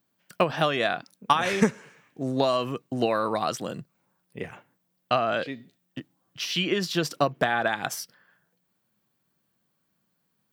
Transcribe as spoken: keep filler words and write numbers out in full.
Oh, hell yeah. I love Laura Roslin. Yeah. Uh, she, she is just a badass.